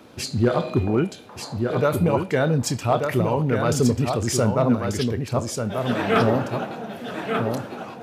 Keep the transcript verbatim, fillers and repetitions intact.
Ist hier abgeholt. Ist hier er darf abgeholt. mir auch gerne ein Zitat klauen. Der weiß ja noch nicht, dass ich seinen Barren eingesteckt habe.